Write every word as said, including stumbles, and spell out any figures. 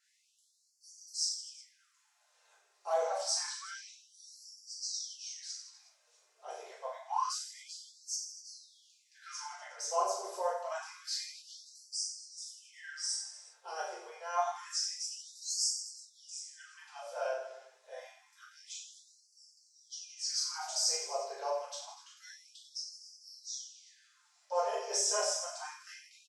I have to say, I think it probably was for me, because I would be responsible for it, but I think we've seen it for years, and I think we now, it's, it's a bit of a, a, a you just have to see what the government, what the department does. But in the assessment, I think,